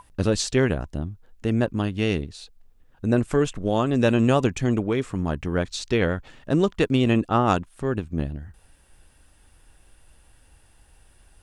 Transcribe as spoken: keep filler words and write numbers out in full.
As I stared at them, they met my gaze. And then first one and then another turned away from my direct stare and looked at me in an odd, furtive manner.